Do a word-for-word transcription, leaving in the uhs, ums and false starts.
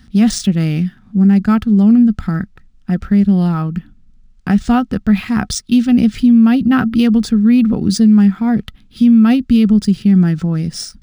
Yesterday, when I got alone in the park, I prayed aloud. I thought that perhaps, even if he might not be able to read what was in my heart, he might be able to hear my voice.